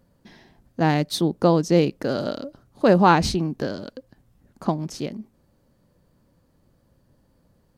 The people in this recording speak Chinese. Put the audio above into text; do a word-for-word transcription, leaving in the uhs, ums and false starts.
来组构这个绘画性的空间。